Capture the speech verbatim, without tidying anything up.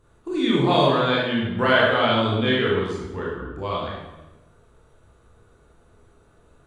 "Who you hollerin' at, you Brack Island nigger?" was the quick reply.